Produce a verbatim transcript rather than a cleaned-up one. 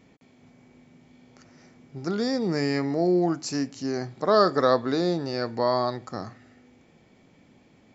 длинные мультики про ограбление банка